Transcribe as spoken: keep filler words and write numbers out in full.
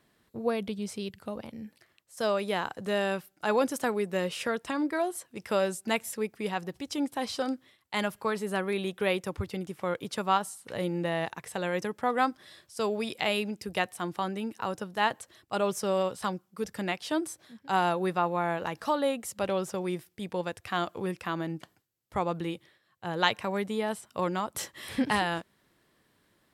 where do you see it going? So yeah, the I want to start with the short-term girls because next week we have the pitching session, and of course it's a really great opportunity for each of us in the accelerator program. So we aim to get some funding out of that, but also some good connections mm-hmm. uh, with our like colleagues, but also with people that can, will come and probably uh, like our ideas or not. uh,